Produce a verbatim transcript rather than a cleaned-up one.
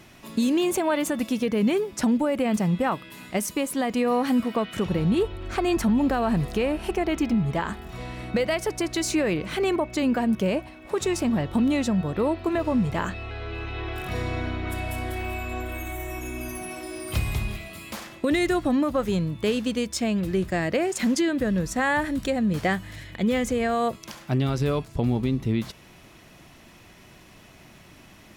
이민 생활에서 느끼게 되는 정보에 대한 장벽, 에스비에스 라디오 한국어 프로그램이 한인 전문가와 함께 해결해 드립니다. 매달 첫째 주 수요일 한인 법조인과 함께 호주 생활 법률 정보로 꾸며봅니다. 오늘도 법무법인 데이비드 챙 리갈의 장지훈 변호사 함께합니다. 안녕하세요. 안녕하세요. 법무법인 데이비드